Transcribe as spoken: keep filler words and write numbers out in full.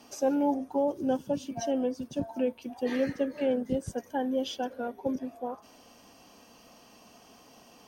Gusa nubwo nafashe icyemezo cyo kureka ibyo biyobyabwenge, Satani ntiyashakaga ko mbivaho.